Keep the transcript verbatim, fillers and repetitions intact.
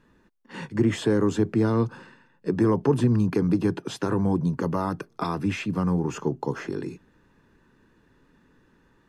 Když se rozepěl, bylo pod zimníkem vidět staromódní kabát a vyšívanou ruskou košili.